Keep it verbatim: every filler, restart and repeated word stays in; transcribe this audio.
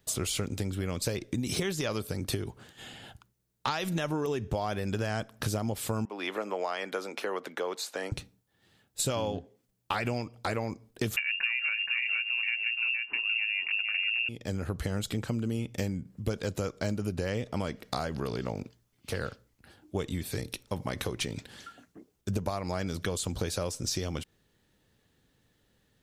There's certain things we don't say. And here's the other thing too. I've never really bought into that because I'm a firm believer in the lion doesn't care what the goats think. So mm. I don't, I don't, if, and her parents can come to me and, but at the end of the day, I'm like, I really don't care what you think of my coaching. The bottom line is go someplace else and see how much